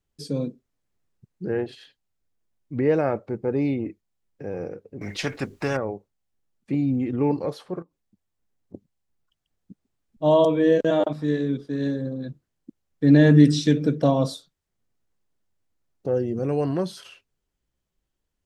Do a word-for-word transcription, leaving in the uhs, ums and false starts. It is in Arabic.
سؤال. ماشي. بيلعب في فريق آه التيشيرت بتاعه فيه لون اصفر. اه بيلعب في في في نادي التيشيرت بتاعه اصفر. طيب هل هو النصر؟